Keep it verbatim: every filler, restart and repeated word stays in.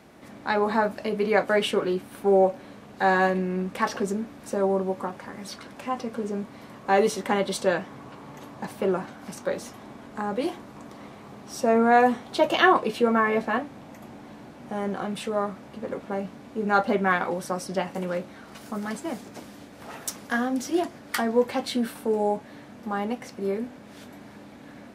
I will have a video up very shortly for um, Cataclysm, so World of Warcraft Cataclysm. Uh, this is kind of just a, a filler, I suppose. Uh, but yeah, so uh, check it out if you're a Mario fan, and I'm sure I'll give it a little play, even though I played Mario All Stars to death anyway on my S N E S. Um, so yeah, I will catch you for my next video.